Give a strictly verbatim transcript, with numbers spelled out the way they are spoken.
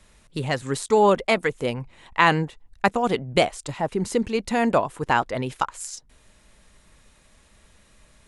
He has restored everything, and I thought it best to have him simply turned off without any fuss.